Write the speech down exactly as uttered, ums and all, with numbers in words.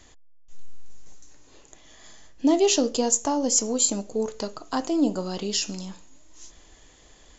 на вешалке осталось восемь курток а ты не говоришь мне